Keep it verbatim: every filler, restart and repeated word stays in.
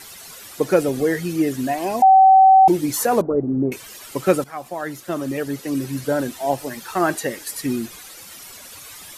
because of where he is now. Movie celebrating Nick because of how far he's come and everything that he's done and offering context to